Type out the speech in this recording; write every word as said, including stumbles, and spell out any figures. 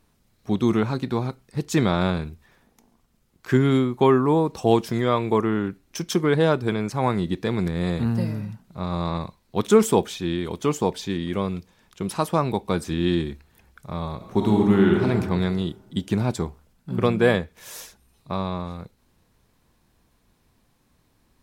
보도를 하기도 하, 했지만 그걸로 더 중요한 거를 추측을 해야 되는 상황이기 때문에 음. 네. 어, 어쩔 수 없이 어쩔 수 없이 이런 좀 사소한 것까지 어, 보도를 음. 하는 경향이 있긴 하죠. 음. 그런데 어,